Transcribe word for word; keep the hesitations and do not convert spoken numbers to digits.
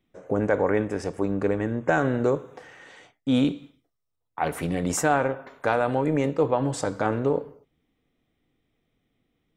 cuenta corriente se fue incrementando y al finalizar cada movimiento vamos sacando